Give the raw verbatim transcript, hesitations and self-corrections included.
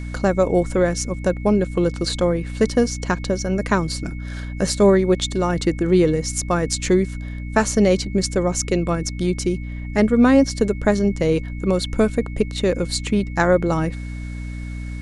clever authoress of that wonderful little story Flitters, Tatters and the Counsellor, a story which delighted the realists by its truth, fascinated Mister Ruskin by its beauty, and remains to the present day the most perfect picture of street Arab life